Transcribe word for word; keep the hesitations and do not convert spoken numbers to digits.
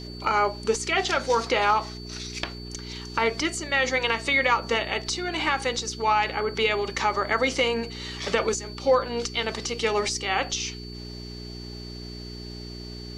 uh, the sketch I've worked out, I did some measuring and I figured out that at two and a half inches wide I would be able to cover everything that was important in a particular sketch.